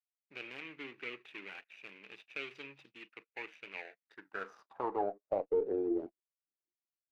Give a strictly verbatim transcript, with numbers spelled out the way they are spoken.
The Nombu go-to action is chosen to be proportional to this total kappa area.